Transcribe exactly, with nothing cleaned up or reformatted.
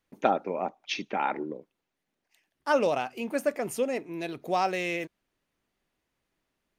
a citarlo? Allora, in questa canzone nel quale